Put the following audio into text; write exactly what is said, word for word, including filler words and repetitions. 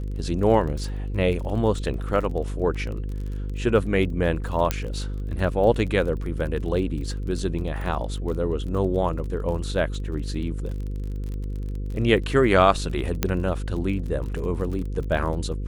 his enormous, nay, almost incredible fortune should have made men cautious, and have altogether prevented ladies visiting a house where there was no one of their own sex to receive them. And yet curiosity had been enough to lead them to overleap the bounds of